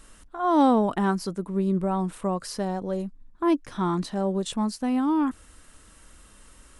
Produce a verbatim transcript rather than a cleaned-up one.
"Oh," answered the Green Brown Frog sadly, "I can't tell which ones they are."